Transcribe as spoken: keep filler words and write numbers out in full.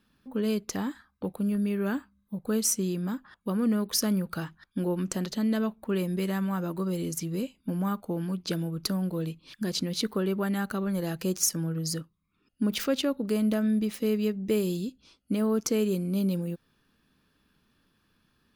kuleeta okunyumirwa, okwesiima wamu n'okusanyuka ng'Omutanda tannaba kukulemberamu abagoberezi be mu mwaka omujja mu butongole, nga kino kikolebwa n'akabonero ak'ekisumuluzo. Mu kifo ky'okugenda mu bifo eby'ebbeeyi ne wooteeri ennene mu